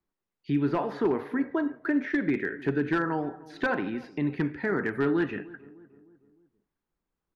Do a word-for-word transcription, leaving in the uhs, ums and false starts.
He was also a frequent contributor to the journal Studies in Comparative Religion.